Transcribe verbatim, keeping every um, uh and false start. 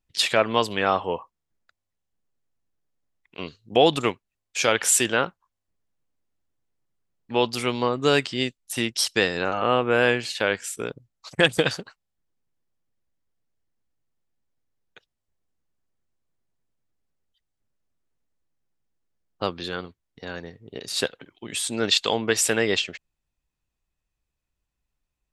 Çıkarmaz mı yahu? Hı. Bodrum şarkısıyla Bodrum'a da gittik beraber şarkısı. Tabii canım. Yani ya- şey- üstünden işte on beş sene geçmiş.